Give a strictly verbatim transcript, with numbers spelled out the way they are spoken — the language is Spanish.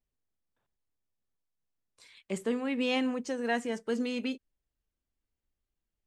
Estoy muy bien, muchas gracias. Pues mi, vi-